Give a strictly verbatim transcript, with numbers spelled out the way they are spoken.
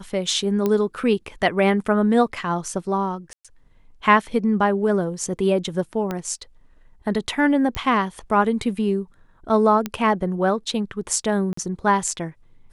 fish in the little creek that ran from a milk house of logs, half hidden by willows at the edge of the forest, and a turn in the path brought into view a log cabin well chinked with stones and plaster,